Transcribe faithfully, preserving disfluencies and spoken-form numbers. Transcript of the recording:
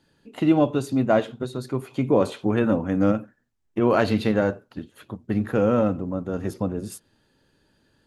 Cria uma proximidade com pessoas que eu que gosto, tipo o Renan. O Renan, eu, a gente ainda fica brincando, mandando responder.